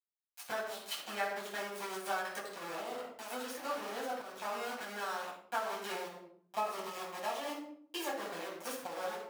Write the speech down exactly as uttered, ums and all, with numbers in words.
Traficzki jakby będzie zaakceptuje. dwudziestego grudnia zakończamy na cały dzień bardzo dużo wydarzeń i zagramy z zespołem